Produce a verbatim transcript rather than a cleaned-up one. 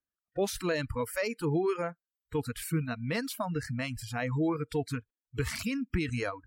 Apostelen en profeten horen tot het fundament van de gemeente. Zij horen tot de beginperiode.